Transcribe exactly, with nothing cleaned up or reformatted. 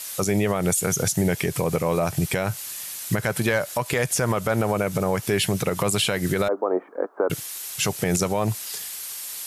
azért nyilván ezt, ezt, ezt mind a két oldalról látni kell. Meg hát ugye, aki egyszer már benne van ebben, ahogy te is mondtad, a gazdasági világban, és egyszer sok pénze van,